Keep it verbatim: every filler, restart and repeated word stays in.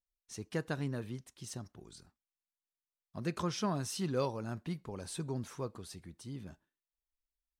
C'est Katharina Witt qui s'impose. En décrochant ainsi l'or olympique pour la seconde fois consécutive,